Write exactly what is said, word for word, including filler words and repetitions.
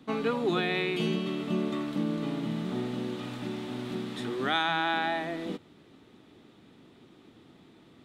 away to ride.